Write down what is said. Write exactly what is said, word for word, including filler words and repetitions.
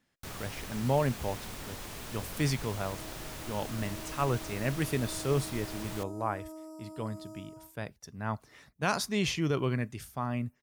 depression, and more importantly, your physical health, your mentality, and everything associated with your life is going to be affected. Now, that's the issue that we're going to define